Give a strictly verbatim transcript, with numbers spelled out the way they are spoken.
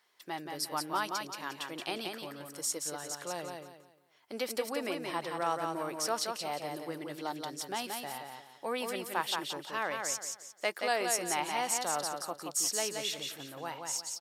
members one might encounter in any corner of the civilised globe. And if the women had a rather more exotic air than the women of London's Mayfair, or even fashionable Paris, their clothes and their hairstyles were copied slavishly from the West.